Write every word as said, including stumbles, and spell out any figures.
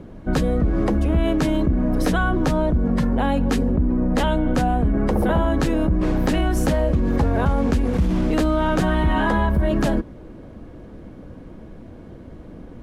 Dreaming for someone like you, young girl, found you, feel safe around you. You are my African.